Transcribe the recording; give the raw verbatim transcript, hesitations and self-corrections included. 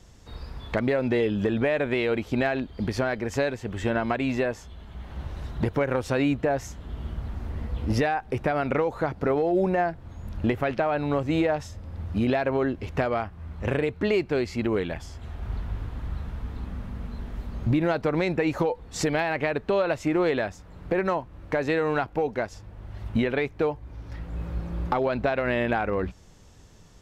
Cambiaron del, del verde original, empezaron a crecer, se pusieron amarillas, después rosaditas, ya estaban rojas, probó una, le faltaban unos días y el árbol estaba repleto de ciruelas. Vino una tormenta y dijo, se me van a caer todas las ciruelas, pero no, cayeron unas pocas y el resto aguantaron en el árbol.